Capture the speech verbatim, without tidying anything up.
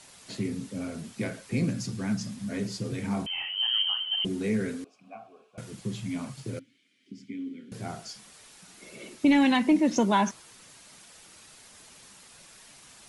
actually uh, get payments of ransom, right? So they have a layer in this network that they're pushing out to, to scale their attacks. You know, and I think there's the last